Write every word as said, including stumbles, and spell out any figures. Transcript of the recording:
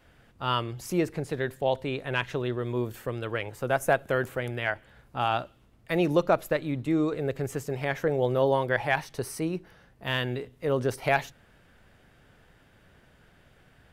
um, C is considered faulty and actually removed from the ring. So that's that third frame there. Uh, any lookups that you do in the consistent hash ring will no longer hash to C, and it'll just hash